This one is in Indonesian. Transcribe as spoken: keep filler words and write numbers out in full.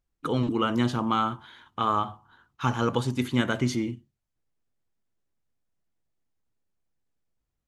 keunggulannya sama uh, hal-hal positifnya tadi sih.